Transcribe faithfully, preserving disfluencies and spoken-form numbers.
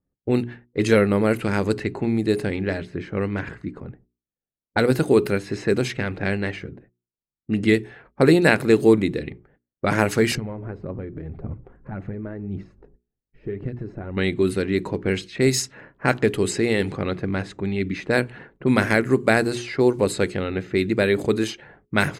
اون اجاره‌نامه رو تو هوا تکون میده تا این لرزش‌ها رو مخفی کنه. البته قدرت صداش کمتر نشده. میگه حالا یه نقل قولی داریم و حرفای شما هم هست آقای بنتام، حرفای من نیست. شرکت سرمایه گذاری کوپرس چیس حق توسعه امکانات مسکونی بیشتر تو محل رو بعد از شور با ساکنان فعلی برای خودش محو